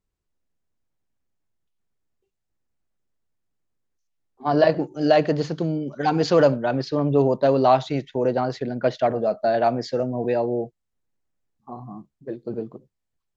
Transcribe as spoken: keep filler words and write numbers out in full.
हाँ, like like जैसे तुम रामेश्वरम रामेश्वरम जो होता है वो लास्ट ही छोर है जहाँ से श्रीलंका स्टार्ट हो जाता है, रामेश्वरम हो गया वो। हाँ हाँ, बिल्कुल बिल्कुल।